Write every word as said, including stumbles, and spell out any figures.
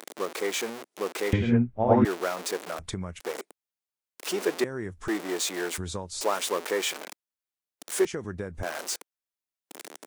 Location, location, all year round tip, not too much bait. Keep a diary of previous year's results slash location. Fish over dead pads.